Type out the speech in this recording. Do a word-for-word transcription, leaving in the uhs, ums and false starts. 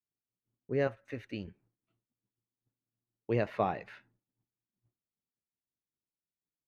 We have fifteen. We have five.